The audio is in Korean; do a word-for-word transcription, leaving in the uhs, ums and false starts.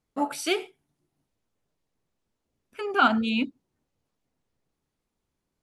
혹시? 팬도 아니에요?